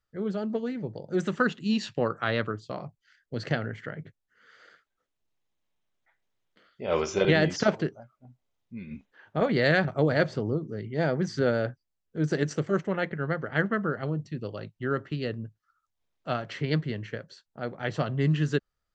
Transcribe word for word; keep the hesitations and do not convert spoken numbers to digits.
It was unbelievable. It was the first esport I ever saw was Counter-Strike. Yeah, was that? Yeah, it's tough to. Hmm. Oh yeah. Oh, absolutely. Yeah, it was. Uh, it was. It's the first one I can remember. I remember I went to the like European uh championships. I, I saw Ninjas